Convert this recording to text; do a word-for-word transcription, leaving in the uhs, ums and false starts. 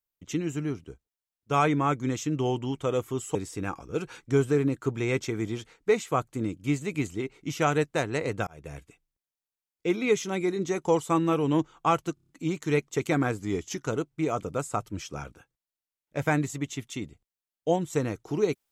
için üzülürdü. Daima güneşin doğduğu tarafı solisine alır, gözlerini kıbleye çevirir, beş vaktini gizli gizli işaretlerle eda ederdi. elli yaşına gelince korsanlar onu artık iyi kürek çekemez diye çıkarıp bir adada satmışlardı. Efendisi bir çiftçiydi. On sene kuru ek